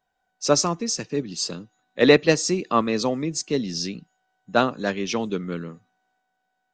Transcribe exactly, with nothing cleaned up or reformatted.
Sa santé s'affaiblissant, elle est placée en maison médicalisée dans la région de Melun.